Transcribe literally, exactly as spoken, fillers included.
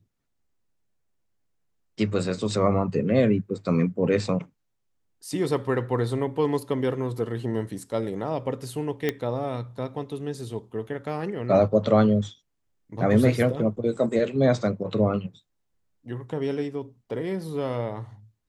Y pues esto se va a mantener y pues también por eso. Sí, o sea, pero por eso no podemos cambiarnos de régimen fiscal ni nada. Aparte es uno que cada, cada cuántos meses, o creo que era cada año, Cada ¿no? cuatro años. A Va, mí pues me ahí dijeron que está. no podía cambiarme hasta en cuatro años. Yo creo que había leído tres, o sea.